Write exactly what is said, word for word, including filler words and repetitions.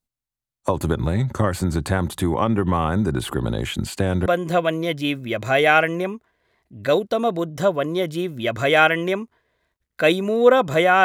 Ultimately, Carson's attempt to undermine the discrimination standard बन्धवन्यजीव्यभयारण्यम्, गौतमबुद्धवन्यजीव्यभयारण्यम्, कैमूरभया